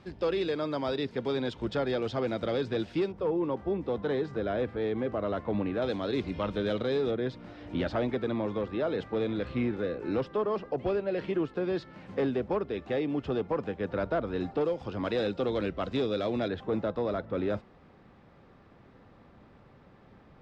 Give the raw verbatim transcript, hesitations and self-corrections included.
El Toril en Onda Madrid, que pueden escuchar, ya lo saben, a través del ciento uno punto tres de la F M para la Comunidad de Madrid y parte de alrededores. Y ya saben que tenemos dos diales, pueden elegir los toros o pueden elegir ustedes el deporte, que hay mucho deporte que tratar del toro. José María del Toro con el partido de la una les cuenta toda la actualidad.